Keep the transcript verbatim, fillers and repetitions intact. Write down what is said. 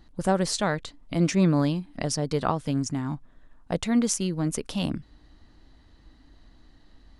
Without a start, and dreamily, as I did all things now, I turned to see whence it came.